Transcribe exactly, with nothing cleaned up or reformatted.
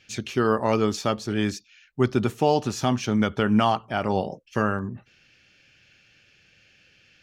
secure are those subsidies with the default assumption that they're not at all firm